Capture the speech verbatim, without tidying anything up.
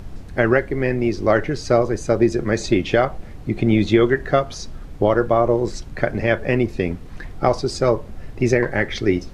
I recommend these larger cells. I sell these at my seed shop. You can use yogurt cups, water bottles, cut in half, anything. I also sell, these are actually